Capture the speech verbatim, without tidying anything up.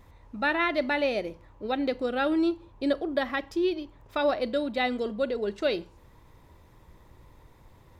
barade balere wande ko rawni ina udda ha tiiɗi fawa e dow jaygol boɗewol coyi